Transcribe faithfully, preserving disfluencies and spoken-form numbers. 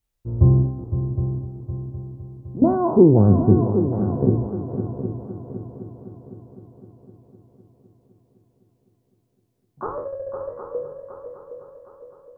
Who wants it?